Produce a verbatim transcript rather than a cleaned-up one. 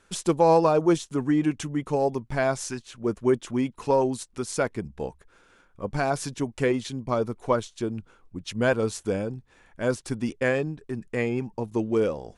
First of all, I wish the reader to recall the passage with which we closed the second book, a passage occasioned by the question which met us then as to the end and aim of the will.